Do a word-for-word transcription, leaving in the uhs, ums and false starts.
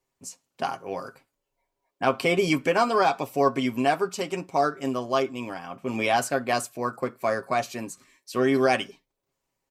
dot org. Now, Katie, you've been on the Wrap before, but you've never taken part in the lightning round when we ask our guests four quick-fire questions. So are you ready?